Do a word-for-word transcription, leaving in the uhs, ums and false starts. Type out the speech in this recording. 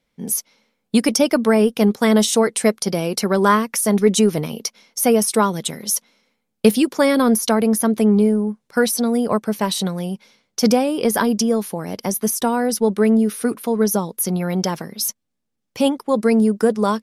You could take a break and plan a short trip today to relax and rejuvenate, say astrologers. If you plan on starting something new, personally or professionally, today is ideal for it as the stars will bring you fruitful results in your endeavors. Pink will bring you good luck